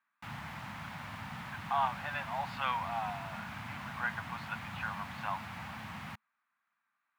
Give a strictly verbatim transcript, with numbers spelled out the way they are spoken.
Um, and then also, uh, McGregor posted a picture of himself